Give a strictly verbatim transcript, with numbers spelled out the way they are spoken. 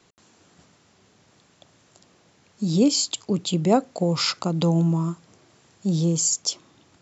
есть у тебя кошка дома есть